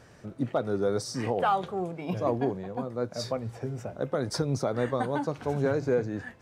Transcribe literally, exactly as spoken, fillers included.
一半的人侍候照顾你，照顾你，我来帮你撑伞，来帮你撑伞，来帮我这东西实在是。